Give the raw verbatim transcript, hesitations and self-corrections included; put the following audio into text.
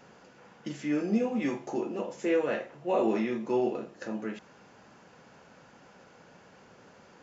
If you knew you could not fail, right, what would you go accomplish?